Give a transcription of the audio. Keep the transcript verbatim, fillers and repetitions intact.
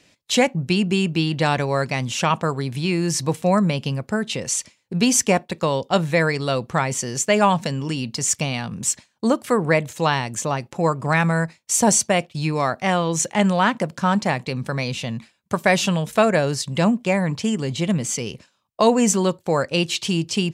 Check B B B dot org and shopper reviews before making a purchase. Be skeptical of very low prices. They often lead to scams. Look for red flags like poor grammar, suspect U R Ls, and lack of contact information. Professional photos don't guarantee legitimacy. Always look for H T T